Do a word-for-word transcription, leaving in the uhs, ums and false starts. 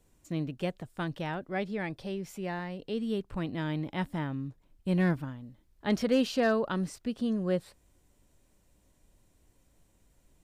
Listening to Get the Funk Out right here on K U C I eighty-eight point nine F M in Irvine. On today's show, I'm speaking with